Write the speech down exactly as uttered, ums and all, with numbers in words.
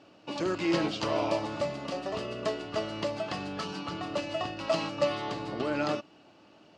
Turkey and straw. When I